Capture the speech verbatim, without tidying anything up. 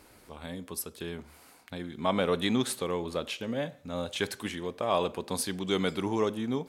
Hej, v podstate hej, máme rodinu, s ktorou začneme na začiatku života, ale potom si budujeme druhú rodinu